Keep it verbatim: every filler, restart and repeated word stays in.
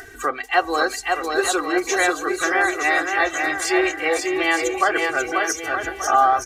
From Evelyn. Evelyn. This is a retransfer printer, and as you can see, it commands quite a presence. Uh,